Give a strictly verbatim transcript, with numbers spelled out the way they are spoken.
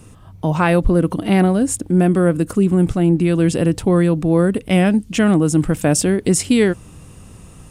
Ohio political analyst, member of the Cleveland Plain Dealer's editorial board, and journalism professor, is here